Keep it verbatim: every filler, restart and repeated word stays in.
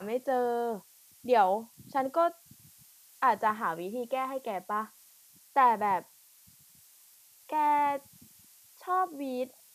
ไม่เจอ เดี๋ยวฉันก็อาจจะหาวิธีแก้ให้แกเปล่า แต่แบบ แกชอบวีด